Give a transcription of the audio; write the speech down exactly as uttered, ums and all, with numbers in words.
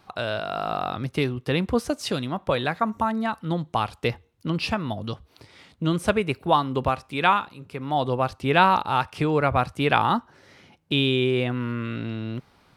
uh, mettete tutte le impostazioni, ma poi la campagna non parte, non c'è modo. Non sapete quando partirà, in che modo partirà, a che ora partirà, e um,